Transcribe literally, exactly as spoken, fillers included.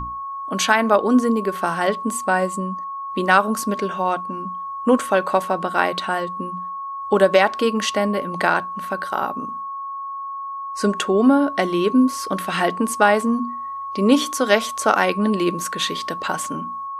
und scheinbar unsinnige Verhaltensweisen wie Nahrungsmittel horten, Notfallkoffer bereithalten oder Wertgegenstände im Garten vergraben. Symptome, Erlebens- und Verhaltensweisen, die nicht so recht zur eigenen Lebensgeschichte passen